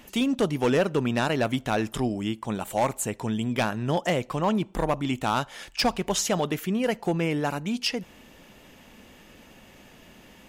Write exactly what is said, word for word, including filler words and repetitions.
L'istinto di voler dominare la vita altrui, con la forza e con l'inganno, è con ogni probabilità ciò che possiamo definire come la radice